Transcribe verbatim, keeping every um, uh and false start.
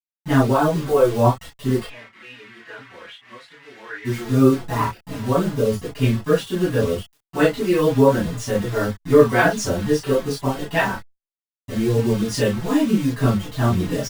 Now while the boy walked to the camp leading the gun horse, most of the warriors rode back, and one of those that came first to the village went to the old woman and said to her, "Your grandson has killed the spotted calf." And the old woman said, "Why do you come to tell me this?